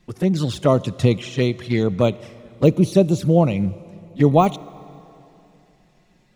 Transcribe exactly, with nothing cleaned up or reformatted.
things will start to take shape here. But like we said this morning, you're watching